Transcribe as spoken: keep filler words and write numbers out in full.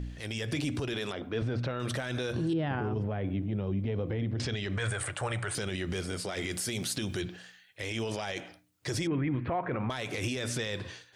And he, I think he put it in like business terms, kind of. Yeah. It was like, you, you know, you gave up eighty percent of your business for twenty percent of your business. Like, it seems stupid. And he was like, because he was, he was talking to Mike, and he had said,